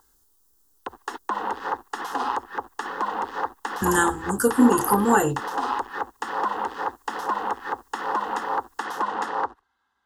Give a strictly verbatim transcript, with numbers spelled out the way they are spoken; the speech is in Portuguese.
Não, nunca comi. Como é?